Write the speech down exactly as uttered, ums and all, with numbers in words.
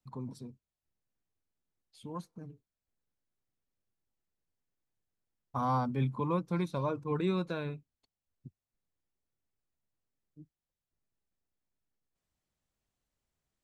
कौन से? सोचते हैं। हाँ बिल्कुल, वो थोड़ी सवाल थोड़ी होता है।